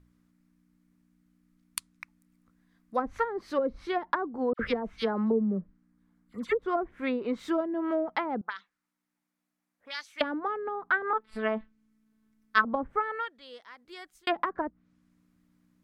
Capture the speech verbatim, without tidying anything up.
Wasanso hye agu hwiasiammo mu. Ntutu free nsuo no mu eba. Hwiasiammo no anotre. Abofra no de ade tie aka